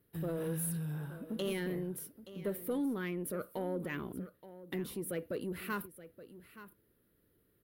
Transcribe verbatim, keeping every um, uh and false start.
closed, and the phone lines are all down. And she's like, but you have